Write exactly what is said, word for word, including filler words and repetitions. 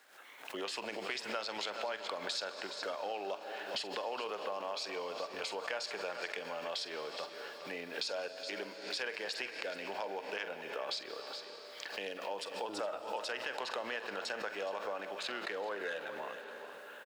Jos sut niinku pistetään semmoiseen paikkaan, missä et tykkää olla, ja sulta odotetaan asioita ja sua käsketään tekemään asioita, niin sä et selkeästikään niinku halua tehdä niitä asioita. Niin, oot, oot, sä, oot sä itse koskaan miettinyt, että sen takia alkaa niinku psyyke oireilemaan?